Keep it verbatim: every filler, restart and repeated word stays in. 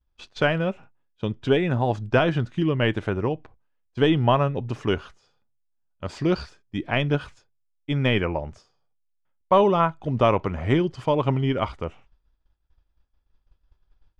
zijn er, zo'n tweeduizend kilometer verderop, twee mannen op de vlucht. Een vlucht die eindigt in Nederland. Paula komt daar op een heel toevallige manier achter.